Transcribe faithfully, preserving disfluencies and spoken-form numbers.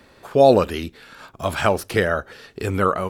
quality of healthcare in their own